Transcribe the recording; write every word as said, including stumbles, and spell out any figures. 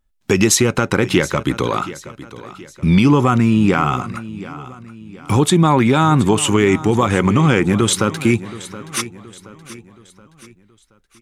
päťdesiata tretia kapitola. Milovaný Ján. Hoci mal Ján vo svojej povahe mnohé nedostatky, v